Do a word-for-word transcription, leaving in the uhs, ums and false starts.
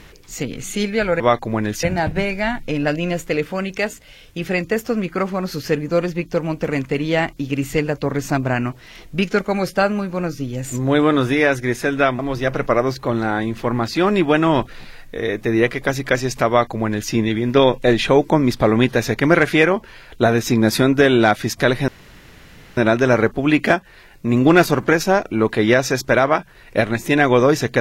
Sí, Silvia Lorena va como en el Lorena Vega en las líneas telefónicas y frente a estos micrófonos sus servidores Víctor Monterrentería y Griselda Torres Zambrano. Víctor, ¿cómo estás? Muy buenos días. Muy buenos días, Griselda. Vamos ya preparados con la información y bueno, eh, te diría que casi casi estaba como en el cine viendo el show con mis palomitas. ¿A qué me refiero? La designación de la fiscal general de la República. Ninguna sorpresa, lo que ya se esperaba. Ernestina Godoy se queda